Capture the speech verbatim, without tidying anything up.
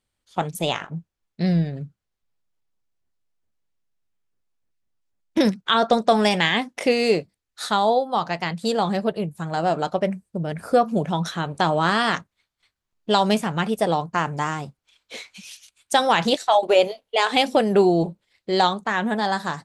คอนสยามอืมเอาตรงๆเลยนะคือเขาเหมาะกับการที่ร้องให้คนอื่นฟังแล้วแบบเราก็เป็นเหมือนเคลือบหูทองคำแต่ว่าเราไม่สามารถที่จะร้องตามได้จังหวะที่เขาเว้นแล้วให้คนดูร้องตามเท่านั้นแหละค่ะ